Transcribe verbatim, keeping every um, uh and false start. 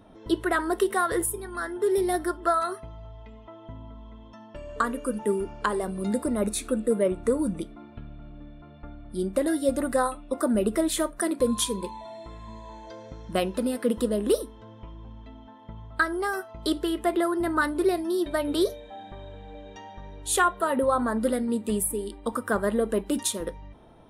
ఇప్పుడు అమ్మకి కావలసిన మందులు ఎలాగబ్బా అనుకుంటూ అలా ముందుకు నడుచుకుంటూ వెళ్తూ ఉంది. ఇంతలో ఎదురుగా ఒక మెడికల్ షాప్ కనిపించింది. వెంటనే అక్కడికి వెళ్ళి, అన్నా ఈ పేపర్లో ఉన్న మందులన్నీ ఇవ్వండి. షాప్ వాడు ఆ మందులన్నీ తీసి ఒక కవర్లో పెట్టిచ్చాడు.